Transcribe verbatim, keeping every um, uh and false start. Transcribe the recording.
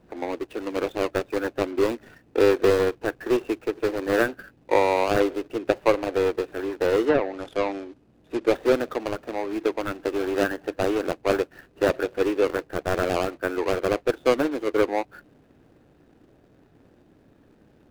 como hemos dicho en numerosas ocasiones también, eh, de estas crisis que se generan, o hay distintas formas de, de salir de ellas. Uno son situaciones como las que hemos vivido con anterioridad en este país, en las cuales se ha preferido rescatar a la banca en lugar de las personas, y nosotros hemos